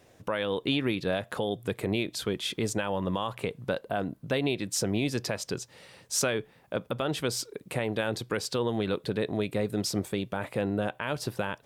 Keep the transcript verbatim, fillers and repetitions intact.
Braille e-reader called the Canute, which is now on the market, but um, they needed some user testers. So a, a bunch of us came down to Bristol and we looked at it and we gave them some feedback, and uh, out of that